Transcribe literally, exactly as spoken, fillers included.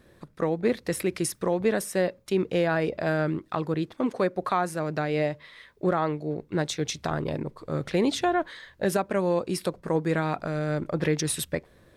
probir, te slike iz probira se tim A I um, algoritmom koji je pokazao da je u rangu, znači, očitanja jednog uh, kliničara, zapravo iz tog probira uh, određuje suspekt.